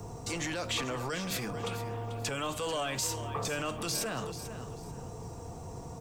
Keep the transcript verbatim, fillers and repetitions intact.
Introduction of Renfield. Turn off the lights, turn up the sound.